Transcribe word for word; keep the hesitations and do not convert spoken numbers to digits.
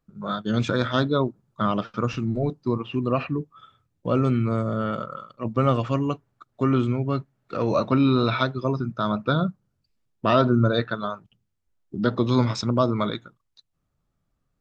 ما بيعملش أي حاجة، وكان على فراش الموت، والرسول راح له وقال له إن آه، ربنا غفر لك كل ذنوبك، أو كل حاجة غلط أنت عملتها، بعدد الملائكة اللي عنده، وده قدوتهم حسنات بعد الملائكة.